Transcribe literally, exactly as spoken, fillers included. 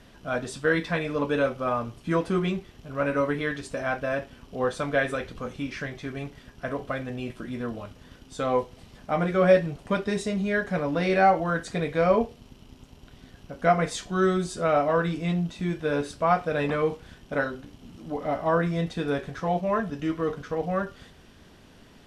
Uh, just a very tiny little bit of um, fuel tubing and run it over here just to add that, or some guys like to put heat shrink tubing. I don't find the need for either one. So I'm going to go ahead and put this in here, kind of lay it out where it's going to go. I've got my screws uh, already into the spot that I know that are uh, already into the control horn, the Dubro control horn.